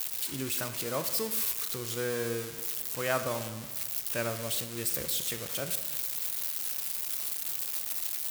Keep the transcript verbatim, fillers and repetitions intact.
iluś tam kierowców, którzy pojadą teraz właśnie dwudziestego trzeciego czerwca.